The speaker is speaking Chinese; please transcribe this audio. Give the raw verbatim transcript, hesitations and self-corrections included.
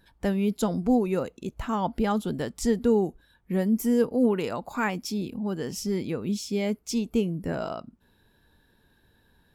等于总部有一套标准的制度，人资、物流、会计，或者是有一些既定的